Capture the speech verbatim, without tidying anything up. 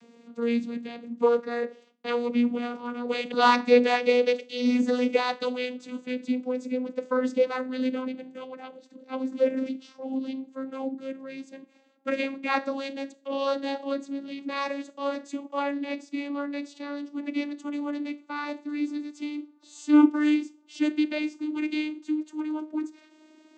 Breeze with Devin Booker. And we'll be well on our way. Blocked in that game and easily got the win. two fifteen points again with the first game. I really don't even know what I was doing. I was literally trolling for no good reason. But again, we got the win. That's all that ultimately matters. On to our next game, our next challenge. Win the game at twenty-one and make five threes as a team. Super easy. Should be basically win a game to twenty-one points.